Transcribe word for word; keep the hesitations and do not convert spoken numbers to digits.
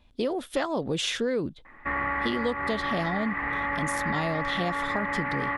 The old fellow was shrewd. He looked at Helen and smiled half-heartedly.